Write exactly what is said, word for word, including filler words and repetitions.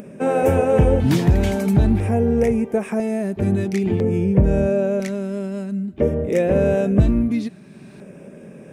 يا من حليت حياتنا بالإيمان، يا من بج